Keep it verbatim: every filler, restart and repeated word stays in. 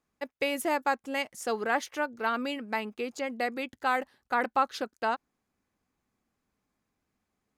PayZapp तलें Saurashtra ग्रामीण बँकेचें debit card काडपाक शकता?